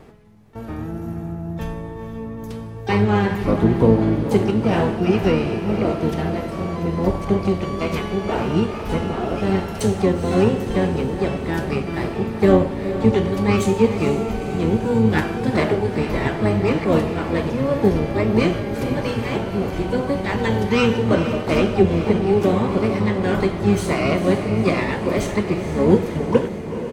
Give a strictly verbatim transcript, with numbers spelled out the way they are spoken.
Hoa và chúng tôi xin kính chào quý vị. Bắt đầu từ năm hai không hai mốt, trong chương trình ca nhạc thứ bảy sẽ mở ra sân chơi mới cho những giọng ca Việt tại Úc Châu. Chương trình hôm nay sẽ giới thiệu những gương mặt có thể quý vị đã quen biết rồi, hoặc là những chưa từng quen biết, không có đi hát, chỉ có cái khả năng riêng của mình có thể dùng tình yêu đó và cái khả năng đó để chia sẻ với khán giả của ét ét Việt ngữ.